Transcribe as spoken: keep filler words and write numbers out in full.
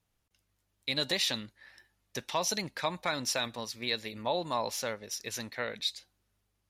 In addition, depositing compound samples via the MolMall service is encouraged.